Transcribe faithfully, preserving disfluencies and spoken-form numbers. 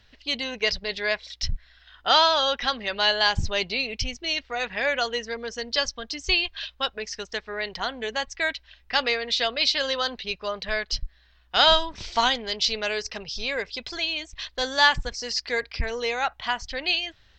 if you do get my drift. Oh, come here, my lass, why do you tease me? For I've heard all these rumours and just want to see what makes girls different under that skirt. Come here and show me, surely one peek won't hurt. Oh, fine then, she mutters, come here if you please. The lass lifts her skirt clear up past her knees.